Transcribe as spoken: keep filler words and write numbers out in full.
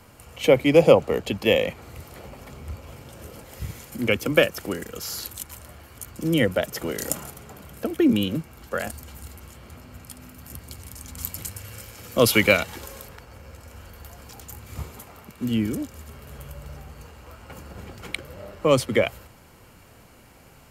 Chucky the Helper today. We got some bat squirrels. Near bat squirrel. Don't be mean, brat. What else we got? You. What else we got?